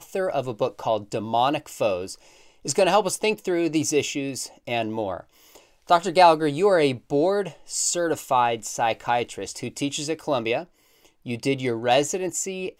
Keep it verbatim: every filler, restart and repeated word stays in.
author of a book called Demonic Foes, is going to help us think through these issues and more. Doctor Gallagher, you are a board-certified psychiatrist who teaches at Columbia. You did your residency